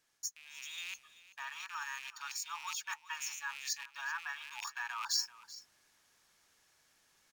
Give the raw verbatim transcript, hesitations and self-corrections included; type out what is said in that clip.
برای راننده تاکسی ها حکم عزیزم دوست دارم برای دختراست.